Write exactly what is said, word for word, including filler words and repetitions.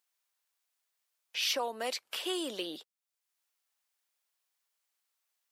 Siomer Ceili.